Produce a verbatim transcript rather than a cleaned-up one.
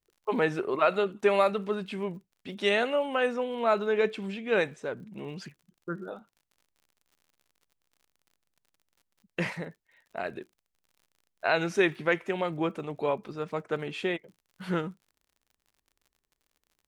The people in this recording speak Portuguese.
Pô, mas o lado tem um lado positivo pequeno, mas um lado negativo gigante, sabe? Não sei. Ah, de- ah, não sei, porque vai que tem uma gota no copo, você vai falar que tá meio cheio.